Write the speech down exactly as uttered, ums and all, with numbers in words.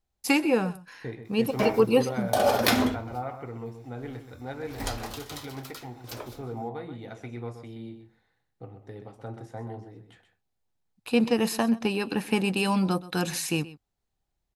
¿Serio? Sí, es Mira, qué una curioso. cultura acostumbrada, pero no es, nadie le, esta- nadie le estableció, simplemente como que se puso de moda y ha seguido así durante bastantes años, de hecho. Qué interesante. Yo preferiría un doctor Sib.